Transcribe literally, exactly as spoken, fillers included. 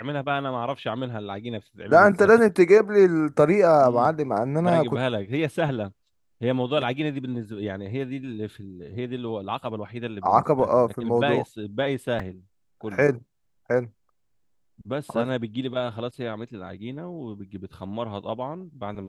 اعملها بقى، انا ما اعرفش اعملها، العجينه بتتعمل لا انت ازاي. لازم تجيب لي الطريقه يا امم معلم، عن لا انا كنت. اجيبها لك، هي سهله. هي موضوع العجينه دي بالنسبه يعني، هي دي اللي في ال... هي دي اللي هو العقبه الوحيده اللي عقبه بالنسبه لي، اه في لكن الباقي الموضوع. الباقي سهل كله. حلو. حلو. بس خلاص. انا بتجيلي بقى خلاص، هي عملت لي العجينه، وبتجي بتخمرها طبعا بعد ما